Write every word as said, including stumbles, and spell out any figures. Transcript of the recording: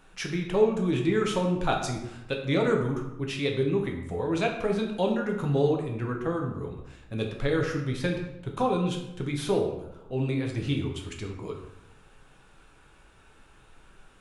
should be told to his dear son Patsy that the other boot which he had been looking for was at present under the commode in the return room, and that the pair should be sent to Collins to be sold, only as the heels were still good.